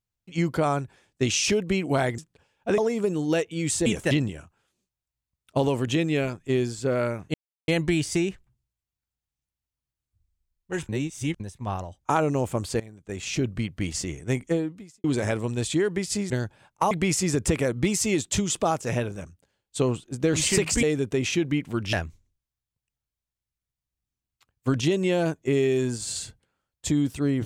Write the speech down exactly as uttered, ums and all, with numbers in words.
UConn. They should beat Wagner. I think I'll even let you say Virginia. Although Virginia is uh, and B C. Where's B C in this model? I don't know if I'm saying that they should beat B C. I think uh, B C was ahead of them this year. B C's I'll B C's a ticket. B C is two spots ahead of them. So they're six say that they should beat Virginia. Virginia is two, three,